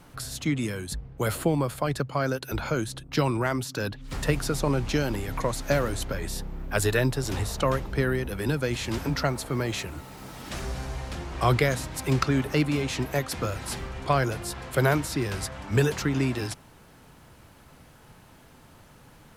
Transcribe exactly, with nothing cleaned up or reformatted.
Studios, where former fighter pilot and host John Ramstead takes us on a journey across aerospace as it enters an historic period of innovation and transformation. Our guests include aviation experts, pilots, financiers, military leaders,